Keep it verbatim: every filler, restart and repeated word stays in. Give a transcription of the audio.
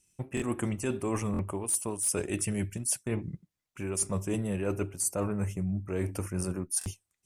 Первый комитет должен руководствоваться этими принципами при рассмотрении ряда представленных ему проектов резолюций.